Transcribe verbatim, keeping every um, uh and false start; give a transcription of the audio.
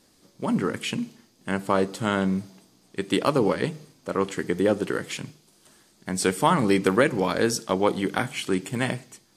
one direction, and if I turn it the other way, that'll trigger the other direction. And so finally, the red wires are what you actually connect